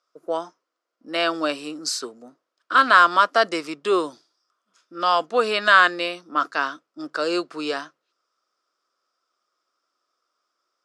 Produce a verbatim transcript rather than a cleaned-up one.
akwụkwọ n'enweghị nsogbu. A na-amata Davido na ọ bụghị naanị maka nka egwu ya.